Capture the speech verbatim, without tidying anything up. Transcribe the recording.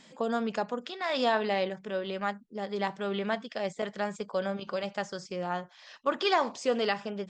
económica. ¿Por qué nadie habla de los problema- la- de las problemáticas de ser trans económico en esta sociedad? ¿Por qué la opción de la gente